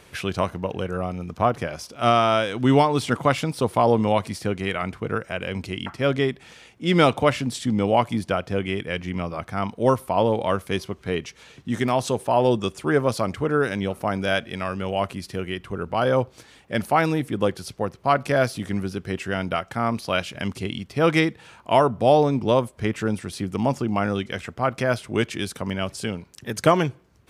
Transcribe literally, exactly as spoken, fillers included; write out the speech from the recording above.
actually talk about later on in the podcast. Uh, we want listener questions, so follow Milwaukee's Tailgate on Twitter at M K E Tailgate. Email questions to milwaukees dot tailgate at gmail dot com or follow our Facebook page. You can also follow the three of us on Twitter, and you'll find that in our Milwaukee's Tailgate Twitter bio. And finally, if you'd like to support the podcast, you can visit patreon dot com slash M K E Tailgate. Our Ball and Glove patrons receive the monthly Minor League Extra podcast, which is coming out soon. It's coming.